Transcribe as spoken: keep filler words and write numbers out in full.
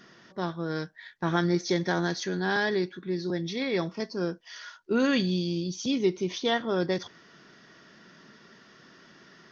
par, euh, par Amnesty International et toutes les O N G. Et en fait, euh, eux, ils, ici, ils étaient fiers d'être